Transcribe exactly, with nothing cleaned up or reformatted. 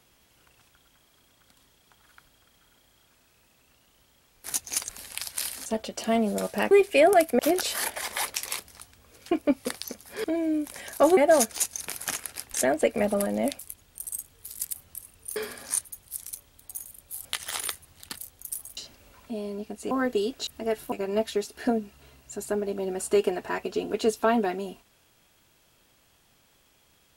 Such a tiny little pack. I really feel like package. mm. Oh, metal. Sounds like metal in there. And you can see four of each. I got four. I got an extra spoon, so somebody made a mistake in the packaging, which is fine by me.